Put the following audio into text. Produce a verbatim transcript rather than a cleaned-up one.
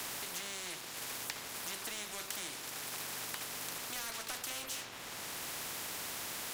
de, de trigo aqui. Minha água está quente.